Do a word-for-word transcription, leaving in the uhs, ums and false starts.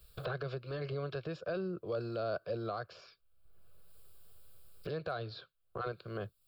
حاجة في دماغي وانت تسأل ولا العكس؟ اللي انت عايزه، انا تمام.